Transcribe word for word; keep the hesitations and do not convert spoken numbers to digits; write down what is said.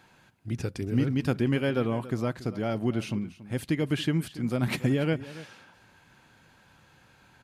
Mithat Demirel. Mithat Demirel, der dann auch gesagt hat, ja, er wurde schon heftiger beschimpft in seiner Karriere.